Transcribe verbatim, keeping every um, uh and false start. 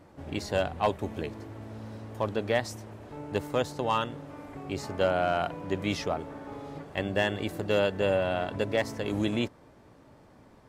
is uh, auto plate. For the guest, the first one is the, the visual. And then if the, the, the guest will leave